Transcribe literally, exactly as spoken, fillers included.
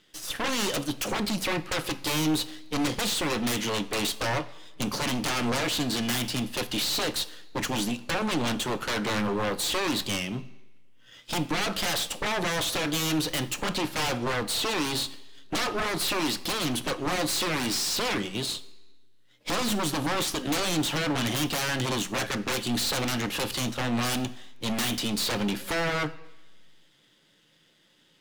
Three of the twenty-three perfect games in the history of Major League Baseball, including Don Larson's in nineteen fifty-six, which was the only one to occur during a World Series game. He broadcast twelve All-Star games and twenty-five World Series, not World Series games, but World Series series. His was the voice that millions heard when Hank Aaron hit his record-breaking seven hundred fifteenth home run in nineteen seventy-four.